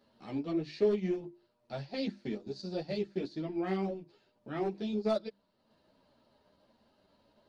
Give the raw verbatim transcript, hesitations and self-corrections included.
I'm going to show you a hay field. This is a hay field. See them round, round things out there?